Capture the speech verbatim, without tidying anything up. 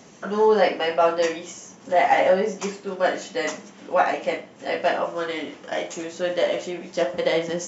know like my boundaries. Like I always give too much than what I can. I bite off more than I chew, so that actually jeopardizes